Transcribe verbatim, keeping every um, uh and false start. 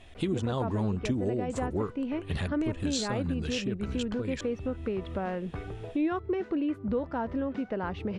He was now grown too old for work and had put his son in the ship in his place. Facebook page पर New York में police दो कातिलों की तलाश में